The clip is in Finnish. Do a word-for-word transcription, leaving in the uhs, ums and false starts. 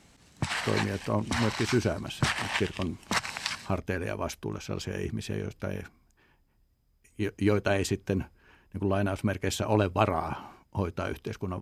toimijat on myöskin sysäämässä kirkon harteille ja vastuulle sellaisia ihmisiä, joita ei, joita ei sitten niin kuin lainausmerkeissä ole varaa hoitaa yhteiskunnan